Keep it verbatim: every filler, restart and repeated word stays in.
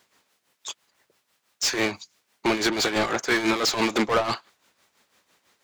Sí, buenísima serie. Ahora estoy viendo la segunda temporada.